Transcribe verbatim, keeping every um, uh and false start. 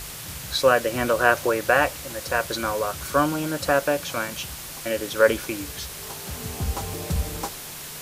Slide the handle halfway back and the tap is now locked firmly in the Tapex wrench and it is ready for use.